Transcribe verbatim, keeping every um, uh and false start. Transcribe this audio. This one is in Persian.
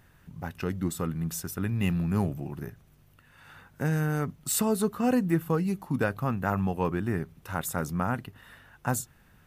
بچهای دو سال نیم سه ساله نمونه آورده. سازوکار دفاعی کودکان در مقابل ترس از مرگ از